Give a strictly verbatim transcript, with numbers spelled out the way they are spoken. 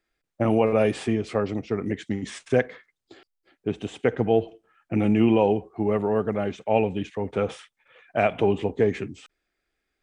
And what I see, as far as I'm concerned, it makes me sick, is despicable, and a new low, whoever organized all of these protests at those locations.